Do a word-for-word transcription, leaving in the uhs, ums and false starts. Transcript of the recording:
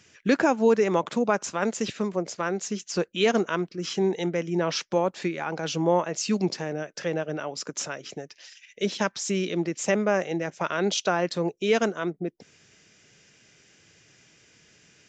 Lücker wurde im Oktober zweitausendfünfundzwanzig zur Ehrenamtlichen im Berliner Sport für ihr Engagement als Jugendtrainerin ausgezeichnet. Ich habe sie im Dezember in der Veranstaltung Ehrenamt mit